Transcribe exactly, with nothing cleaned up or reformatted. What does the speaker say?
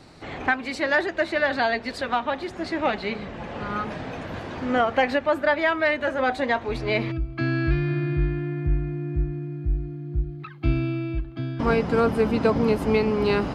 Tam gdzie się leży, to się leży, ale gdzie trzeba chodzić, to się chodzi. No, no także pozdrawiamy i do zobaczenia później. Moi drodzy, widok niezmiennie